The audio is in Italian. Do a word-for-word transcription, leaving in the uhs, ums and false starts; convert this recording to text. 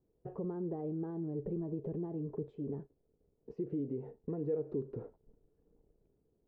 Raccomanda a Emmanuel prima di tornare in cucina. Si fidi, mangerà tutto.